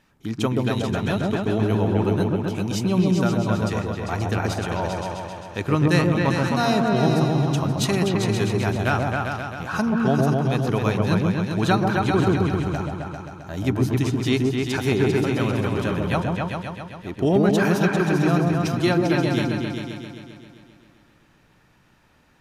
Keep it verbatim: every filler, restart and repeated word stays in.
일정 기간이 지나면 또 보험료가 오르는 갱신형이 있다는 건 이제 많이들 아시죠. 네, 그런데 이건 하나의 보험 상품 전체에 적용되는 게 아니라 한 보험 상품에 들어가 있는 보장 단계로 적용됩니다. 이게 무슨 뜻인지 자세히 설명을 드려보자면요. 보험을 잘 살펴보면 주계약 기간이